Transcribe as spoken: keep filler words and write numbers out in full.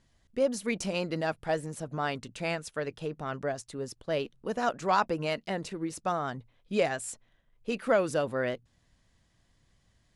Bibbs retained enough presence of mind to transfer the capon breast to his plate without dropping it and to respond, "Yes." He crows over it.